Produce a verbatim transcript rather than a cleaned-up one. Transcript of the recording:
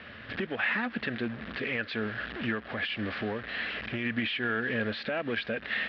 people have attempted to answer your question before, you need to be sure and establish that